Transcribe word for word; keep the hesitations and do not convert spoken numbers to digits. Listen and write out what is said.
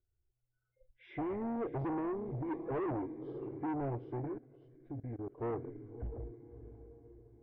She is among the earliest female singers to be recorded.